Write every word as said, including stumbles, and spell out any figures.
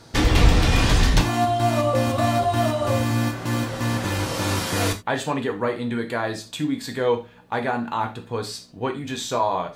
I just want to get right into it, guys. Two weeks ago, I got an octopus. What you just saw